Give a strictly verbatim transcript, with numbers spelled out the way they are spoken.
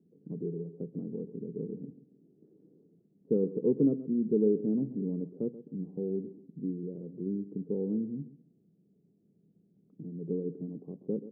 I'll be able to affect my voice as I go over here. So to open up the delay panel, you want to touch and hold the uh, blue control ring here, and the delay panel pops up.